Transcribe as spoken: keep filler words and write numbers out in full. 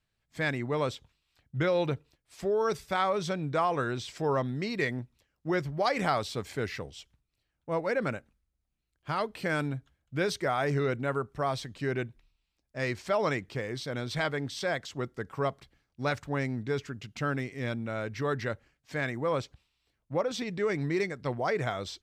Fani Willis, billed four thousand dollars for a meeting with White House officials. Well, wait a minute. How can this guy who had never prosecuted a felony case and is having sex with the corrupt left-wing district attorney in uh, Georgia, Fani Willis, what is he doing meeting at the White House